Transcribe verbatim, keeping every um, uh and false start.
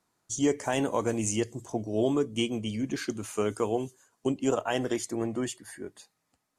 hier keine organisierten Pogrome gegen die jüdische Bevölkerung und ihre Einrichtungen durchgeführt.